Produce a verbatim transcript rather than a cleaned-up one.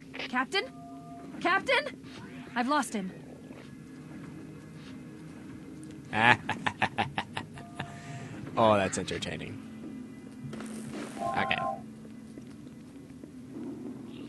Captain? Captain? I've lost him. Oh, that's entertaining. Okay.